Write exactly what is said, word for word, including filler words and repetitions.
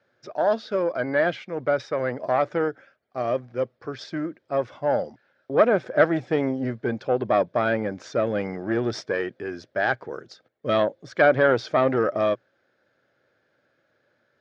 He's also a national best-selling author of The Pursuit of Home. What if everything you've been told about buying and selling real estate is backwards? Well, Scott Harris, founder of